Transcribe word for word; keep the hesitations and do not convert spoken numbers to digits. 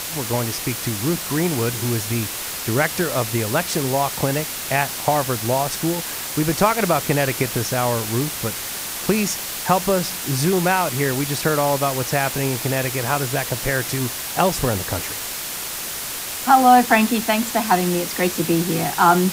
We're going to speak to Ruth Greenwood, who is the director of the Election Law Clinic at Harvard Law School. We've been talking about Connecticut this hour, Ruth, but please help us zoom out here. We just heard all about what's happening in Connecticut. How does that compare to elsewhere in the country? Hello, Frankie. Thanks for having me. It's great to be here. Um,